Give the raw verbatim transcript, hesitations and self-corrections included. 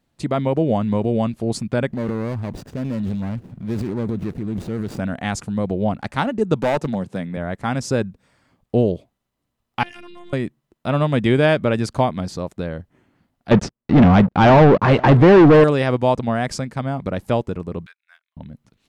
By Mobil one. Mobil one full synthetic motor oil helps extend engine life. Visit your local Jiffy Lube service center. Ask for Mobil one. I kind of did the Baltimore thing there. I kind of said, "Oh, I don't normally, I don't normally do that," but I just caught myself there. It's you know, I I, all, I I very rarely have a Baltimore accent come out, but I felt it a little bit in that moment.